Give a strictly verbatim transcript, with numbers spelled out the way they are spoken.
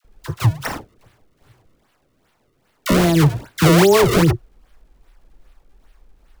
And the more con-